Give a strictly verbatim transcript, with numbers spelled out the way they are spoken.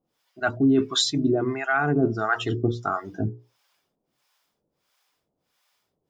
da cui è possibile ammirare la zona circostante.